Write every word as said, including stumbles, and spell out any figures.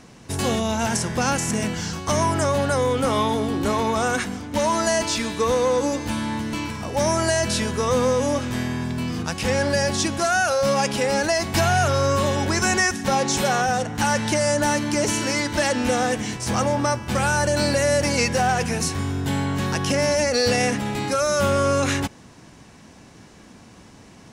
So I said, oh no, no, no, no, I won't let you go. I won't let you go. I can't let you go. I can't let go. Even if I tried, I cannot get sleep at night. Swallow my pride and let it die, 'cause I can't let go.